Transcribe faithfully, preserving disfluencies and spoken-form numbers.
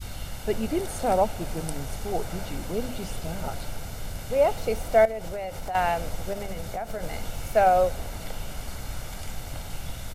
But you didn't start off with women in sport, did you? Where did you start? We actually started with um, women in government. So